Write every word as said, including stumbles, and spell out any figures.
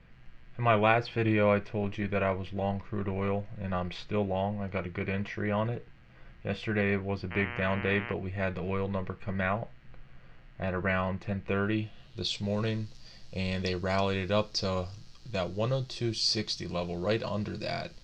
In my last video I told you that I was long crude oil, and I'm still long. I got a good entry on it. Yesterday it was a big down day, but we had the oil number come out at around ten thirty this morning, and they rallied it up to that one oh two sixty level, right under that.